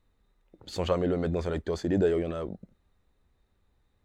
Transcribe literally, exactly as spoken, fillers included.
sans jamais le mettre dans un lecteur C D. D'ailleurs, il y en a